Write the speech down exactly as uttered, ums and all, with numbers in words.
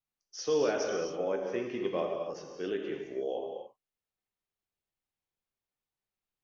so as to avoid thinking about the possibility of war.